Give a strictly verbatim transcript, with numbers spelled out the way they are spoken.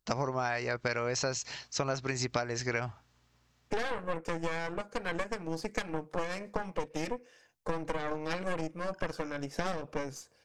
plataforma haya, pero esas son las principales, creo. Claro, porque ya los canales de música no pueden competir contra un algoritmo personalizado, pues